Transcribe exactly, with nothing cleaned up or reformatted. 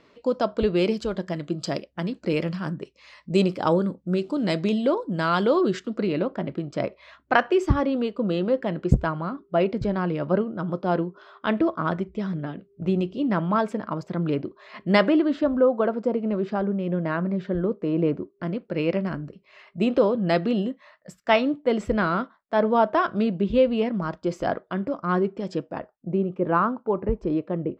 ఎక్కువ తప్పులు వేరే చోట కనిపించాయి అని ప్రేరణ అంది. దీనికి అవును, మీకు నబీల్లో, నాలో, విష్ణుప్రియలో కనిపించాయి. ప్రతిసారి మీకు మేమే కనిపిస్తామా? బయట జనాలు ఎవరు నమ్ముతారు అంటూ ఆదిత్య అన్నాడు. దీనికి నమ్మాల్సిన అవసరం లేదు. నబీల్ విషయంలో గొడవ జరిగిన విషయాలు నేను నామినేషన్లో తేలేదు అని ప్రేరణ అంది. దీంతో నబీల్ స్కైన్ తెలిసిన తర్వాత మీ బిహేవియర్ మార్చేశారు అంటూ ఆదిత్య చెప్పాడు. దీనికి రాంగ్ పోర్ట్రే చేయకండి.